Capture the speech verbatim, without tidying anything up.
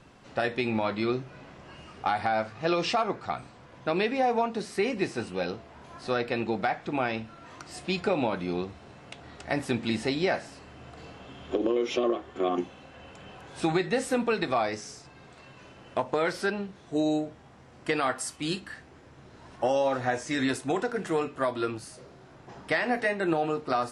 typing module, I have hello Shah Rukh Khan. Now maybe I want to say this as well, so I can go back to my speaker module and simply say yes. Hello Shah Rukh Khan. So with this simple device, a person who cannot speak or has serious motor control problems can attend a normal class